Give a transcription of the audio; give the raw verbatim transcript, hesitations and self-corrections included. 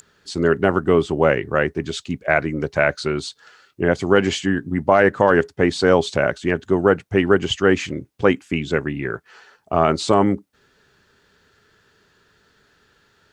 And there, it never goes away, right? They just keep adding the taxes. You have to register. We buy a car, you have to pay sales tax. You have to go reg- pay registration plate fees every year. Uh, and some